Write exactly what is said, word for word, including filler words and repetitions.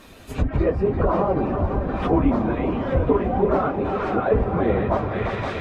जैसे कहानी थोड़ी नई थोड़ी पुरानी लाइफ में